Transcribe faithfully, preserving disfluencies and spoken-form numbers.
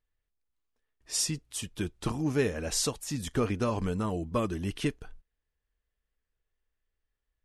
Si tu te trouvais à la sortie du corridor menant au banc de l'équipe,